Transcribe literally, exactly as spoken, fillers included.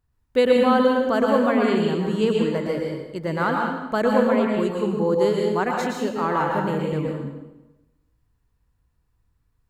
பெரும்பாலும் பருவமழையை நம்பியே உள்ளது. இதனால் பருவமழை பொய்க்கும் போது வறட்சிக்கு ஆளாக நேரிடும்.